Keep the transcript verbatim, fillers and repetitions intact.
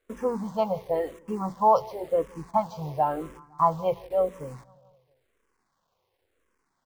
According to Jennifer, he was brought to the detention zone as if guilty.